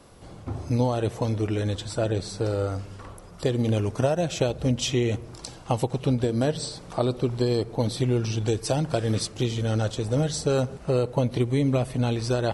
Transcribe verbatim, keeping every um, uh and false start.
nu are fondurile necesare să termine lucrarea și atunci am făcut un demers alături de Consiliul Județean, care ne sprijină în acest demers, să contribuim la finalizarea